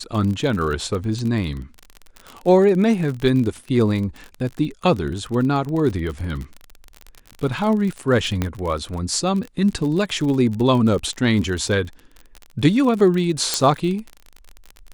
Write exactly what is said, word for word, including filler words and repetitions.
ungenerous of his name. Or it may have been the feeling that the others were not worthy of him. But how refreshing it was when some intellectually blown-up stranger said, "Do you ever read Saki?"